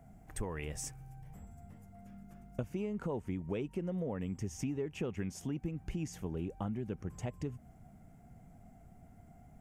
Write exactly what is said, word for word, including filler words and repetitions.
victorious. Afia and Kofi wake in the morning to see their children sleeping peacefully under the protective